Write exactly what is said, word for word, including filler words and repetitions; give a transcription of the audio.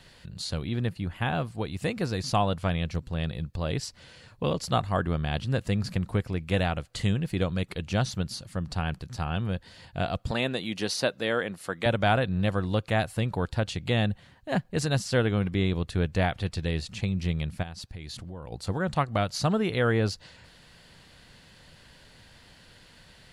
So even if you have what you think is a solid financial plan in place, well, it's not hard to imagine that things can quickly get out of tune if you don't make adjustments from time to time. A, a plan that you just sit there and forget about it and never look at, think, or touch again eh, isn't necessarily going to be able to adapt to today's changing and fast-paced world. So we're going to talk about some of the areas